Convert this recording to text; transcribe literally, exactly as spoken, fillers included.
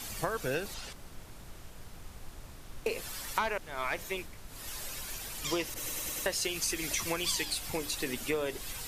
purpose. I don't know. I think with the Saints sitting twenty-six points to the good,